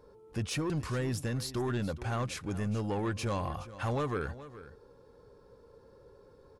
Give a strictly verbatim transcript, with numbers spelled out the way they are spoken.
The chosen prey is then stored in a pouch within the lower jaw. However,